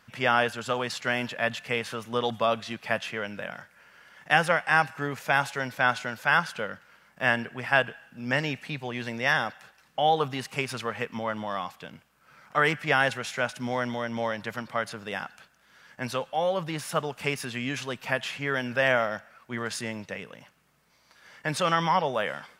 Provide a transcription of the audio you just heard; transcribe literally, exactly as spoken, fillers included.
A P Is, there's always strange edge cases, little bugs you catch here and there. As our app grew faster and faster and faster, and we had many people using the app, all of these cases were hit more and more often. Our A P Is were stressed more and more and more in different parts of the app. And so all of these subtle cases you usually catch here and there, we were seeing daily. And so in our model layer,